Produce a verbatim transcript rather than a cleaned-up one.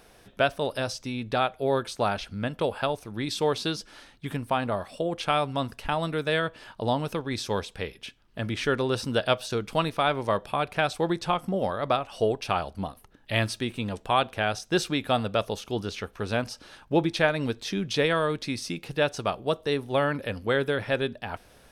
bethelsd.org slash mental health resources. You can find our whole Child Month calendar there, along with a resource page. And be sure to listen to episode twenty-five of our podcast, where we talk more about Whole Child Month. And speaking of podcasts, this week on the Bethel School District Presents, we'll be chatting with two J R O T C cadets about what they've learned and where they're headed after.